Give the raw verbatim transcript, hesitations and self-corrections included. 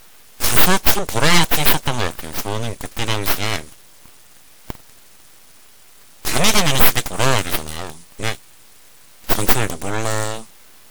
부서진 보라약이 있었던 것 같아요. 저는 그때 당시에 밤에 가면 집에 돌아와야 되잖아요. 근데 경찰도 몰라,